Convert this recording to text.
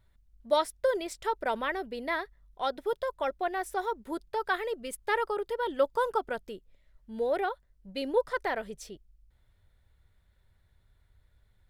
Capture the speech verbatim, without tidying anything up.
ବସ୍ତୁନିଷ୍ଠ ପ୍ରମାଣ ବିନା ଅଦ୍ଭୁତ କଳ୍ପନା ସହ ଭୂତ କାହାଣୀ ବିସ୍ତାର କରୁଥିବା ଲୋକଙ୍କ ପ୍ରତି ମୋର ବିମୁଖତା ରହିଛି।